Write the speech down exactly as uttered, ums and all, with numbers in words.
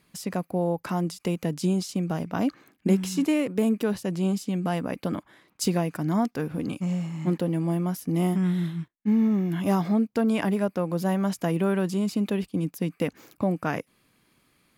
私がこう感じていた人身売買、歴史で勉強した人身売買との違いかなというふうに本当に思いますね、うんうん、いや本当にありがとうございました。いろいろ人身取引について今回